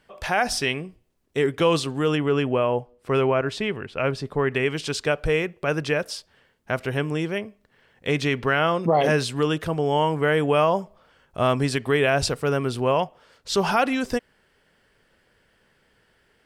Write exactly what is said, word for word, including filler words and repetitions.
Passing, it goes really, really well for their wide receivers. Obviously, Corey Davis just got paid by the Jets after him leaving. A J. Brown right. has really come along very well. Um, he's a great asset for them as well. So how do you think